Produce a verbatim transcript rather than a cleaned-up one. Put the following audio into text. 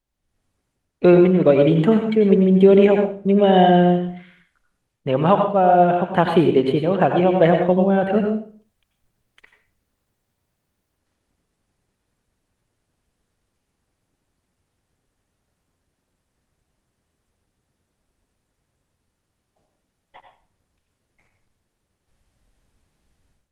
Ừ, mình có ý định thôi chứ mình mình chưa đi học, nhưng mà nếu mà học ờ, học thạc sĩ thì chỉ đâu khác gì học đại học không ờ, thôi.